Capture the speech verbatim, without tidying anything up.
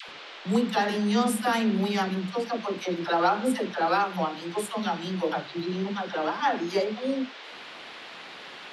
muy cariñosa y muy amistosa, porque el trabajo es el trabajo, amigos son amigos, aquí vinimos a trabajar y hay un